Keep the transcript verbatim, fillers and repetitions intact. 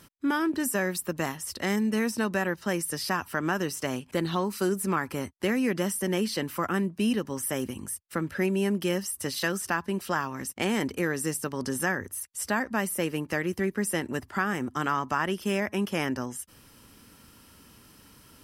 Mom deserves the best, and there's no better place to shop for Mother's Day than Whole Foods Market. They're your destination for unbeatable savings, from premium gifts to show-stopping flowers and irresistible desserts. Start by saving thirty-three percent with Prime on all body care and candles.